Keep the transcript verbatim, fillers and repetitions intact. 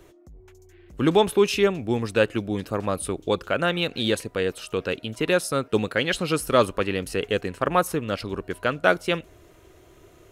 В любом случае, будем ждать любую информацию от Konami, и если появится что-то интересное, то мы, конечно же, сразу поделимся этой информацией в нашей группе ВКонтакте.